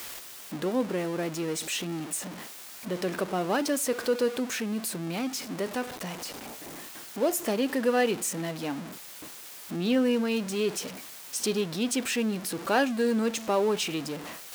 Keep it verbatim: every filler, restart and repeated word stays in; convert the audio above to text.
Добрая уродилась пшеница. Да только повадился кто-то ту пшеницу мять да топтать. Вот старик и говорит сыновьям: «Милые мои дети, стерегите пшеницу каждую ночь по очереди,